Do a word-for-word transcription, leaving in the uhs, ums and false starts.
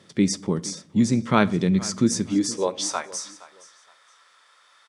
Spaceports, using private and exclusive use launch sites.